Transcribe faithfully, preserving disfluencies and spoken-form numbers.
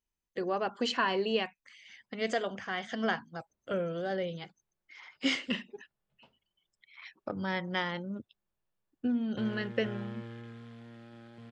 หรือว่าแบบผู้ชายเรียกมันก็จะลงท้ายข้างหลังแบบเอออะไรอย่างเงี้ยประมาณนั้นอืมอือืมมันเป็น